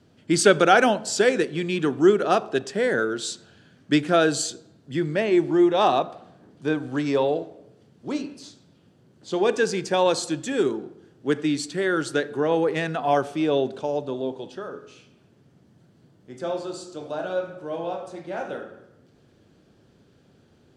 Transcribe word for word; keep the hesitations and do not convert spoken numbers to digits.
He said, but I don't say that you need to root up the tares, because you may root up the real weeds. So what does he tell us to do with these tares that grow in our field called the local church? He tells us to let them grow up together.